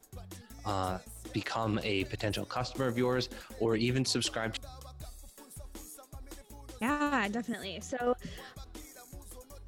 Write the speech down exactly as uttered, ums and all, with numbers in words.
uh, become a potential customer of yours or even subscribe to? Yeah, definitely. So